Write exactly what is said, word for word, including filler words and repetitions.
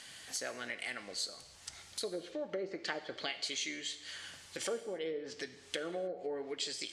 cell and an animal cell. So there's four basic types of plant tissues. The first one is the dermal, or which is the